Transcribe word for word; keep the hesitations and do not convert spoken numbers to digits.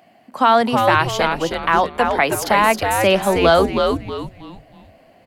Quality, Quality fashion, fashion without, without the price tag. Say hello. hello.